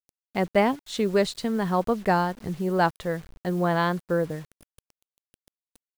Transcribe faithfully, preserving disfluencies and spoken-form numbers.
At that she wished him the help of God, and he left her, and went on further.